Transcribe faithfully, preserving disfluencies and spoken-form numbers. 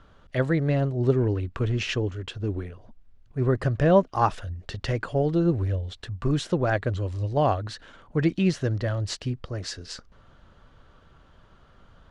Every man literally put his shoulder to the wheel. We were compelled often to take hold of the wheels to boost the wagons over the logs or to ease them down steep places.